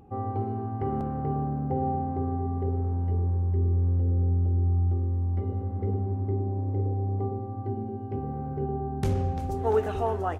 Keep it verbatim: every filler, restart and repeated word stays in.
Well, with the whole like